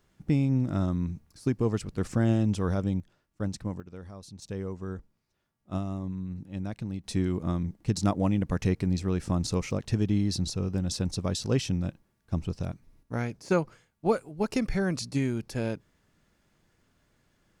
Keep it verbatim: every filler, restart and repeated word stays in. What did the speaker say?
um, sleepovers with their friends, or having friends come over to their house and stay over. Um, and that can lead to um, kids not wanting to partake in these really fun social activities, and so then a sense of isolation that comes with that. Right. So what what can parents do to